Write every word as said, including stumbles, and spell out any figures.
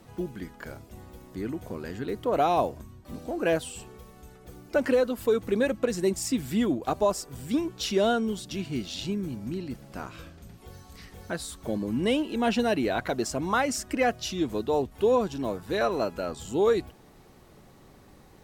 pública pelo Colégio Eleitoral no Congresso. Tancredo foi o primeiro presidente civil após vinte anos de regime militar. Mas como nem imaginaria a cabeça mais criativa do autor de novela das oito,